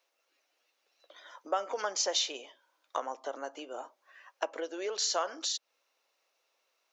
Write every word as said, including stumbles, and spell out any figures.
Van començar així, com a alternativa, a produir els sons